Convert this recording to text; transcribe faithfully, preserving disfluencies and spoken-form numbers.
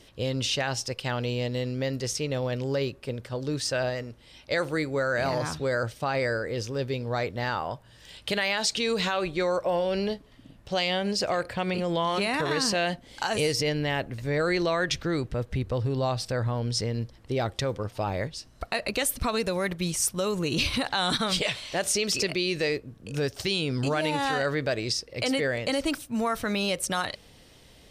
in Shasta County and in Mendocino and Lake and Colusa and everywhere else yeah. where fire is living right now. Can I ask you how your own plans are coming along? Yeah. Carissa uh, is in that very large group of people who lost their homes in the October fires. I guess probably the word would be slowly. Um, yeah, that seems to be the the theme running yeah. through everybody's experience. And, it, and I think more for me, it's not